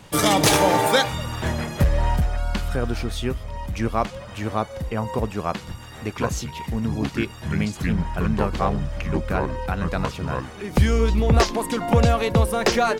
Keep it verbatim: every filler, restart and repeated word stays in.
Frères de chaussures, du rap, du rap et encore du rap. Des classiques aux nouveautés, du mainstream à l'underground, du local à l'international. Les vieux de mon âge pensent que le bonheur est dans un cadre.